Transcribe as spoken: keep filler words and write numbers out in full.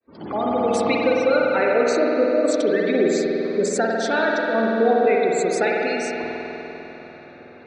Honorable Speaker, sir, I also propose to reduce the surcharge on cooperative societies